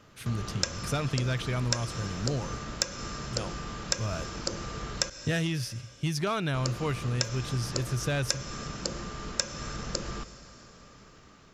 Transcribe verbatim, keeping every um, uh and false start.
from the team, because I don't think he's actually on the roster anymore. No, but yeah, he's he's gone now, unfortunately, which is it's a sad.